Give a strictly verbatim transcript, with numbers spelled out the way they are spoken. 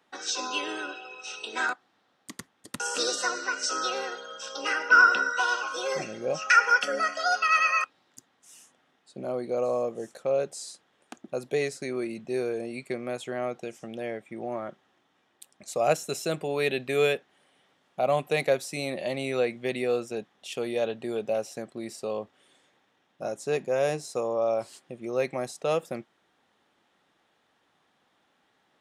There we go. So now we got all of our cuts. That's basically what you do, and you can mess around with it from there if you want. So that's the simple way to do it. I don't think I've seen any like videos that show you how to do it that simply. So that's it, guys. So uh, if you like my stuff, then